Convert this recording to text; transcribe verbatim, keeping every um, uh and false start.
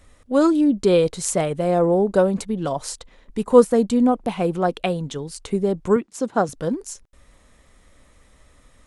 Will you dare to say they are all going to be lost because they do not behave like angels to their brutes of husbands?